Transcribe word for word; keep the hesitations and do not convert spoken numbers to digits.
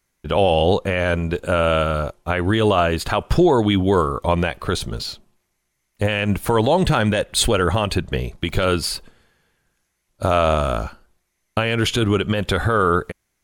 it all, and uh, I realized how poor we were on that Christmas. And for a long time, that sweater haunted me because uh, I understood what it meant to her.